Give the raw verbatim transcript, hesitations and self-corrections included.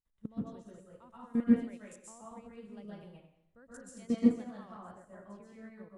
tumultuously, off-limits race, all bravely legging it. Bursts of Denzel and Hollis, their ulterior